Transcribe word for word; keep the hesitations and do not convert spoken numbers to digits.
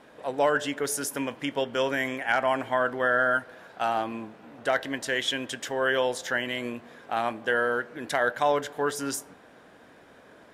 A large ecosystem of people building add-on hardware, um, documentation, tutorials, training, um, their entire college courses.